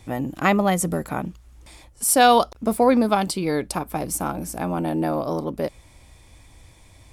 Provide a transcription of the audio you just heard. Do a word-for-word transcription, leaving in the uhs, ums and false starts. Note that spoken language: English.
And I'm Eliza Burkhan. So before we move on to your top five songs, I want to know a little bit